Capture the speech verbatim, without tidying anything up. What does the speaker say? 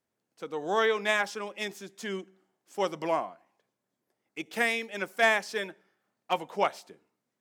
to the Royal National Institute for the Blind. It came in the fashion of a question.